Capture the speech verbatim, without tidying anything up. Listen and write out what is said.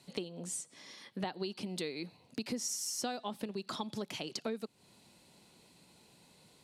things that we can do, because so often we complicate over